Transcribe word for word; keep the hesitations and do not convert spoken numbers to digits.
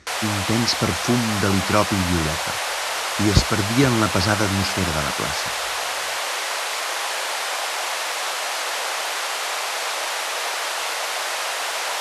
Intens perfum d'alitrop i violeta, i es perdia en la pesada atmosfera de la plaça.